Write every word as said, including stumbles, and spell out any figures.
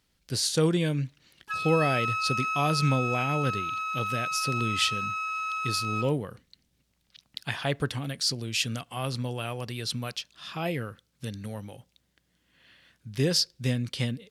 the sodium chloride, so the osmolality of that solution is lower. A hypertonic solution, the osmolality is much higher than normal. This then can